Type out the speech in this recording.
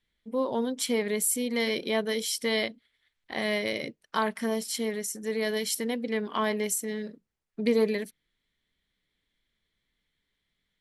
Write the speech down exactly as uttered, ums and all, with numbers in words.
Bu onun çevresiyle ya da işte e, arkadaş çevresidir ya da işte ne bileyim ailesinin bireyleri